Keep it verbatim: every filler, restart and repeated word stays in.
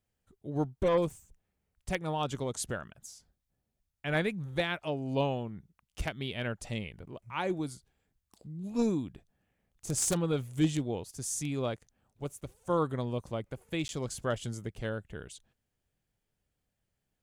were both technological experiments. And I think that alone kept me entertained. I was glued to some of the visuals to see, like, what's the fur going to look like, the facial expressions of the characters.